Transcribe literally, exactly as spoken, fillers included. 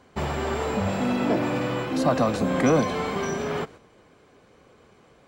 Those hot dogs look good.